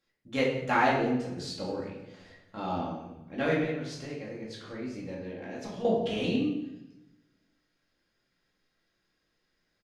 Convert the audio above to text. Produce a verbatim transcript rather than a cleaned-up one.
get dive into the story. Um, I know he made a mistake. I think it's crazy that there, it's a whole game.